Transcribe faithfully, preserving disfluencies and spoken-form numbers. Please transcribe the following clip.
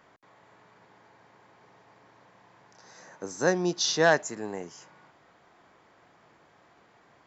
замечательный